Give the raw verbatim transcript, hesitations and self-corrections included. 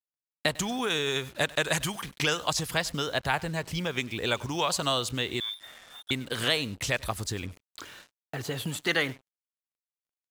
Er du, øh, er, er, er du glad og tilfreds med, at der er den her klimavinkel, eller kunne du også have noget med en, en ren klatrefortælling? Altså, jeg synes, det der